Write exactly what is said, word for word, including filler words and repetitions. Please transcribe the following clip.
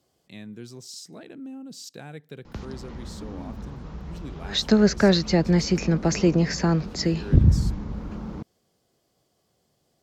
and there's a slight amount of static that occurs every so often. Usually lasts Что вы for скажете относительно последних санкций? periods.